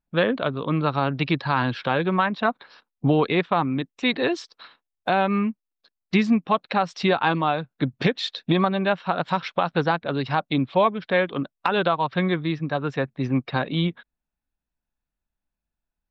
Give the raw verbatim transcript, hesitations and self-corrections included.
Welt, also unserer digitalen Stallgemeinschaft, wo Eva Mitglied ist, ähm, diesen Podcast hier einmal gepitcht, wie man in der Fachsprache sagt. Also ich habe ihn vorgestellt und alle darauf hingewiesen, dass es jetzt diesen K I